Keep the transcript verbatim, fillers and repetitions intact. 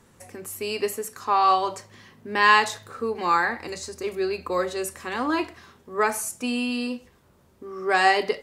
You can see this is called Mad Kumar, and it's just a really gorgeous kind of like rusty red